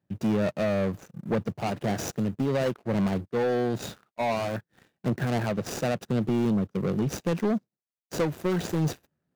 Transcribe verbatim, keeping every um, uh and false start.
idea of what the podcast is going to be like, what my goals are, and kind of how the setup's going to be and like the release schedule. So first things